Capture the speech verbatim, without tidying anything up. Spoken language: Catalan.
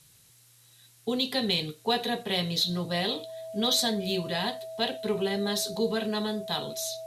Únicament quatre premis Nobel no s'han lliurat per problemes governamentals.